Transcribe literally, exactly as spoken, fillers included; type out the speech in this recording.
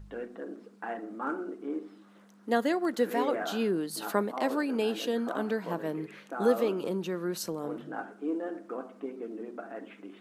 Now there were devout Jews from every nation under heaven living in Jerusalem.